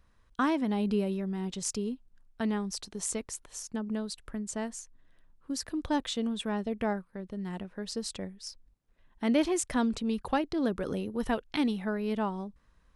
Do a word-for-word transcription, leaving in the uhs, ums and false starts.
"I have an idea, Your Majesty," announced the sixth snub-nosed princess, whose complexion was rather darker than that of her sisters. "And it has come to me quite deliberately, without any hurry at all.